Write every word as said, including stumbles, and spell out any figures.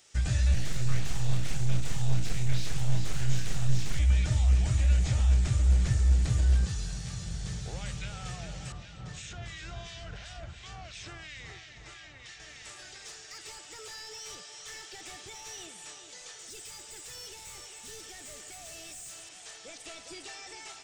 Let's get together.